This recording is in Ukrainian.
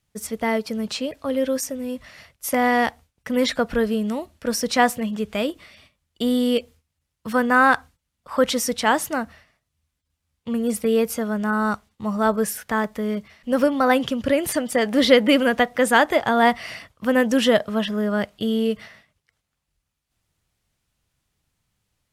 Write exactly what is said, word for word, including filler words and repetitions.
«Зацвітають уночі» Олі Русиної – це книжка про війну, про сучасних дітей. І вона, хоч і сучасна, мені здається, вона могла би стати новим маленьким принцем. Це дуже дивно так казати, але вона дуже важлива. І